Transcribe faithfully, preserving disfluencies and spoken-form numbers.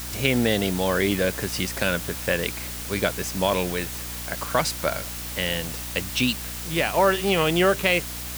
him anymore either, because he's kind of pathetic. We got this model with a crossbow and a Jeep. Yeah, or, you know, in your case,